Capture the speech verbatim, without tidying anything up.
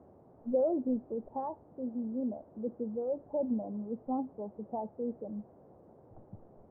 Villagers were tasked as a unit, with the village headmen responsible for taxation.